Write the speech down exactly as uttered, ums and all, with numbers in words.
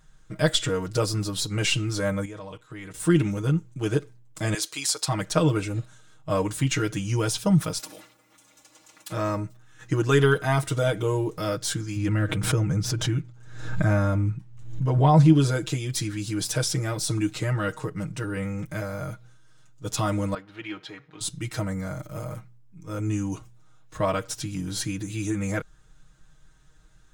Extra with dozens of submissions, and he had a lot of creative freedom with it. With it, and his piece Atomic Television uh, would feature at the U S Film Festival. Um, he would later, after that, go uh, to the American Film Institute. Um, but while he was at K U T V, he was testing out some new camera equipment during uh, the time when like videotape was becoming a, a, a new product to use. He he, he had